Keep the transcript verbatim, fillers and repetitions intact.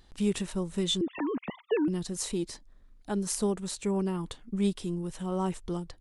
beautiful vision at his feet, and the sword was drawn out, reeking with her lifeblood.